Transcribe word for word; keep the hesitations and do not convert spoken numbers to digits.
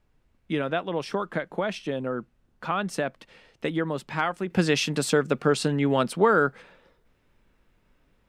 you know, that little shortcut question or concept that you're most powerfully positioned to serve the person you once were,